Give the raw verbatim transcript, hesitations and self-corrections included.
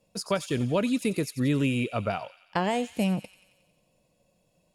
This question, what do you think it's really about? I think